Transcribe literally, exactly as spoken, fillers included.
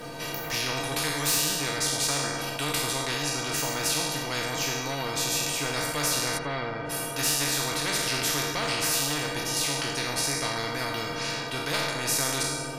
J'ai rencontré aussi des responsables d'autres organismes de formation qui pourraient éventuellement euh, se situer à l'A F P A si l'A F P A euh, décidait de se retirer, ce que je ne souhaite pas. J'ai signé la pétition qui a été lancée par le maire de, de Berck, mais c'est un